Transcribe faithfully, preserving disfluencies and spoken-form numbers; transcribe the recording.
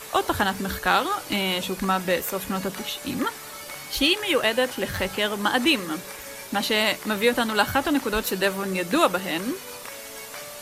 עוד תחנת מחקר שהוקמה בסוף שנות התשעים, שהיא מיועדת לחקר מאדים, מה שמביא אותנו לאחת הנקודות שדבון ידוע בהן,